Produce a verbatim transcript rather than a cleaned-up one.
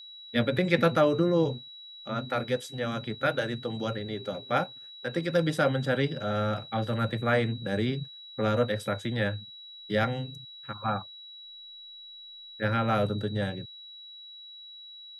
Yang penting kita tahu dulu eh, target senyawa kita dari tumbuhan ini itu apa. Nanti kita bisa mencari eh, alternatif lain dari pelarut ekstraksinya yang halal, yang halal tentunya gitu.